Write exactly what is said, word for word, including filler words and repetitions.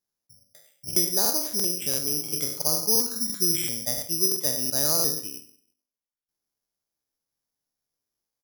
His love of nature made it a foregone conclusion that he would study biology.